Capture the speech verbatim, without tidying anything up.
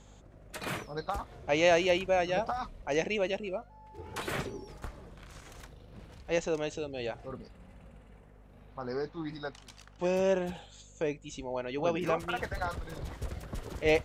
¿Dónde está? Ahí, ahí, ahí, va allá. Allá arriba, allá arriba. Allá se durmió, ahí se durmió allá. Dorme. Vale, ve tú vigila tú. Perfectísimo. Bueno, yo voy a vigilar mi... Eh,